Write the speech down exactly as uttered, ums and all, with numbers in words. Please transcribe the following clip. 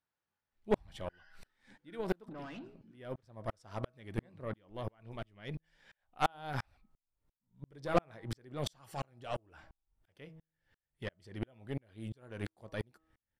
Wah, Masya Allah. Jadi waktu itu dia bersama para sahabatnya gitu kan, radhiyallahu anhum ajmain, uh, berjalan lah, bisa dibilang safar yang jauh lah. Oke, okay? Ya bisa dibilang mungkin hijrah dari kota ini